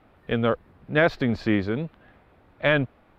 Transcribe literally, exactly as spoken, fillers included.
in the nesting season and